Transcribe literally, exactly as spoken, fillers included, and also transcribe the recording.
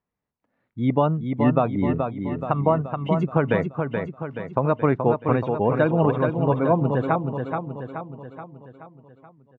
이 번 일박 이일, 삼 번 피지컬백. 정답 보내시고 보내시고 짧은 걸 오시면 공감 백 원 문자 샵 문자 샵 문자 샵 문자 샵 문자 샵 문자 샵